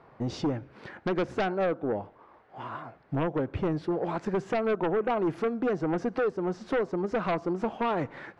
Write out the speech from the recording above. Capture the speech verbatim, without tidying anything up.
呈现。那个善恶果，哇，魔鬼骗说，哇，这个善恶果会让你分辨什么是对，什么是错，什么是好，什么是坏。